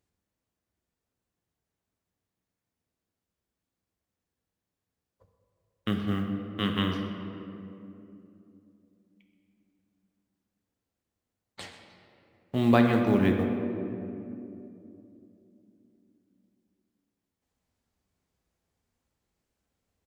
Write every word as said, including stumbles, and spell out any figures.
Ujú, ujú. Un baño público.